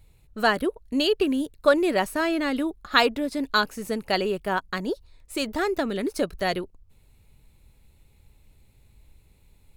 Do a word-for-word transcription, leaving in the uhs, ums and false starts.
వారు నీటిని కొన్ని రసాయనాలు హైడ్రోజన్ ఆక్సిజన్ కలయిక అని సిద్ధాంతములను చెబుతారు.